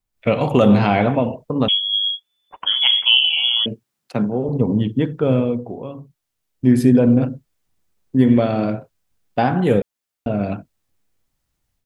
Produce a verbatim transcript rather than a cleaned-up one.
Rồi Auckland hài lắm không? Tức là thành phố nhộn nhịp nhất ờ, của New Zealand đó. Nhưng mà tám giờ